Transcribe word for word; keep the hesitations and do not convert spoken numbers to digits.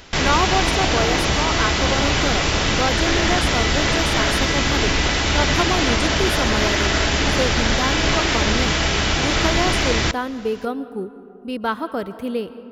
ନଅ ବର୍ଷ ବୟସ୍କ ଆକବରଙ୍କର ଗଜନୀର ସର୍ବୋଚ୍ଚ ଶାସକ ଭାବେ ପ୍ରଥମ ନିଯୁକ୍ତି ସମୟରେ ସେ ହିନ୍ଦାଲଙ୍କ କନ୍ୟା ରୁକୟା ସୁଲତାନ ବେଗମଙ୍କୁ ବିବାହ କରିଥିଲେ।